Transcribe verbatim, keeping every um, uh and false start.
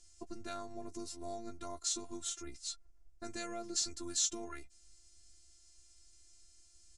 up and down one of those long and dark Soho streets, and there I listened to his story.